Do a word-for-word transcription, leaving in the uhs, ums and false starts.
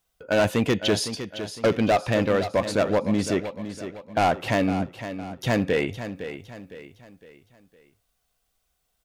And I think it just, think it just opened up Pandora's box about what music uh, can can can be.